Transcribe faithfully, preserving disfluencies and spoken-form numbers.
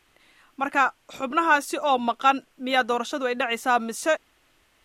marka xubnahaasi oo maqan miyaa doorashadu ay dhacaysaa mise